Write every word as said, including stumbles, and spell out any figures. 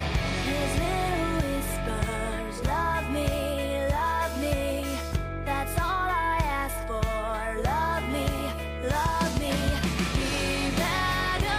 His little whispers, love me, love me. That's all I ask for, love me, love me. Even